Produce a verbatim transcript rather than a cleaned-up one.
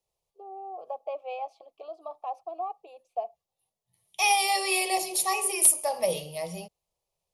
do, da T V assistindo Quilos Mortais comendo uma pizza. Eu e ele, a gente faz isso também. A gente